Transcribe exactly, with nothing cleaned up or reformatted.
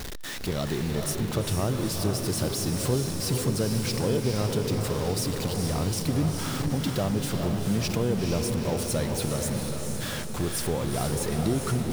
Gerade im letzten Quartal ist es deshalb sinnvoll, sich von seinem Steuerberater den voraussichtlichen Jahresgewinn und die damit verbundene Steuerbelastung aufzeigen zu lassen. Kurz vor Jahresende können